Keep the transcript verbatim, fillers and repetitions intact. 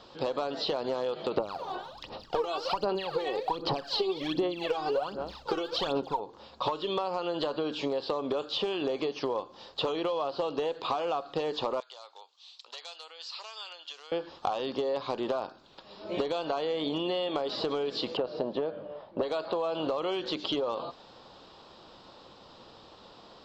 배반치 아니하였도다. 보라, 사단의 회, 곧 자칭 유대인이라 하나 그렇지 않고 거짓말하는 자들 중에서 며칠 내게 주어 저희로 와서 내 발 앞에 절하게 하고 내가 너를 사랑하는 줄을 알게 하리라. 내가 나의 인내의 말씀을 지켰은즉 내가 또한 너를 지키어